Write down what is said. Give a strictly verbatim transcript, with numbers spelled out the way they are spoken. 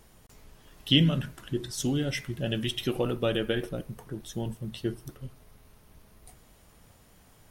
Genmanipuliertes Soja spielt eine wichtige Rolle bei der weltweiten Produktion von Tierfutter.